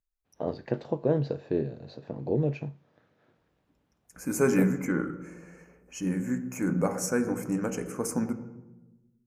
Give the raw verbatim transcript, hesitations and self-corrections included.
Ah, c'est quatre trois quand même, ça fait, ça fait un gros match, hein. C'est ça, j'ai vu que j'ai vu que le Barça, ils ont fini le match avec soixante-deux